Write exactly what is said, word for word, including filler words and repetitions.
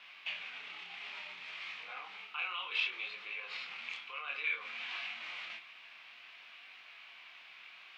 Well, I don't always shoot music videos. What do I do?